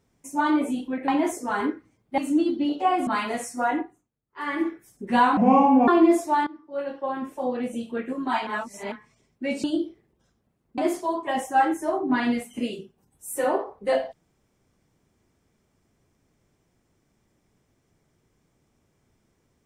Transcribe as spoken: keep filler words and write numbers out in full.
one is equal to minus one. That gives me beta is minus one and gamma minus one whole upon four is equal to minus one, which means minus four plus one, so minus three. So the